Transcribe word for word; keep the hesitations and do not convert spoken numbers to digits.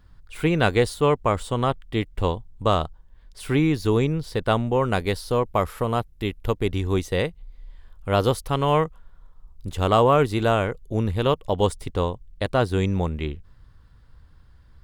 শ্ৰী নাগেশ্বৰ পাৰ্শ্বনাথ তীৰ্থ বা শ্ৰী জৈন শ্বেতাম্বৰ নাগেশ্বৰ পাৰ্শ্বনাথ তীৰ্থ পেধি হৈছে ৰাজস্থানৰ ঝলাৱাৰ জিলাৰ উনহেলত অৱস্থিত এটা জৈন মন্দিৰ।